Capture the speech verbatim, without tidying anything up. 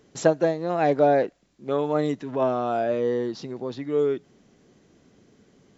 Sometimes you know I got no money to buy Singapore cigarette.